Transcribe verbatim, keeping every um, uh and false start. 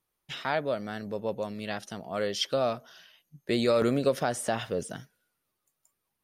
هر بار من با بابام میرفتم آرایشگاه به یارو میگفت از ته بزن.